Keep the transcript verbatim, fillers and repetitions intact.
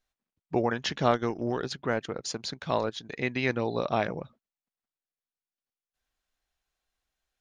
Born in Chicago, Orr is a graduate of Simpson College in Indianola, Iowa.